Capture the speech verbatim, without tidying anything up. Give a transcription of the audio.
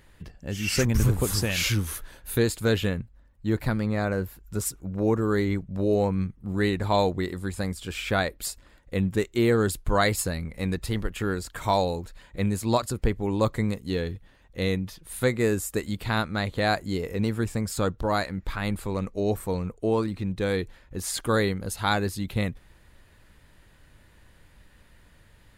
as you sing into the quicksand. First vision, you're coming out of this watery, warm, red hole where everything's just shapes, and the air is bracing, and the temperature is cold, and there's lots of people looking at you, and figures that you can't make out yet, and everything's so bright and painful and awful, and all you can do is scream as hard as you can.